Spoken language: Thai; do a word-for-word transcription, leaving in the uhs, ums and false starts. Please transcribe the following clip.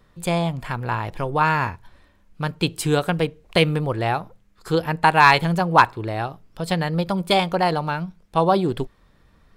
แจ้งไทม์ไลน์เพราะว่ามันติดเชื้อกันไปเต็มไปหมดแล้วคืออันตรายทั้งจังหวัดอยู่แล้วเพราะฉะนั้นไม่ต้องแจ้งก็ได้แล้วมั้งเพราะว่าอยู่ทุก